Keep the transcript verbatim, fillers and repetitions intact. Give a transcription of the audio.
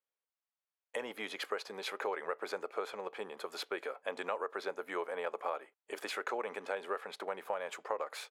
Any views expressed in this recording represent the personal opinions of the speaker and do not represent the view of any other party. If this recording contains reference to any financial products,